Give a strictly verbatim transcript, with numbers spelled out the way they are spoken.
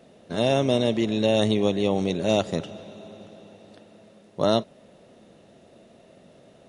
آمن بالله واليوم الآخر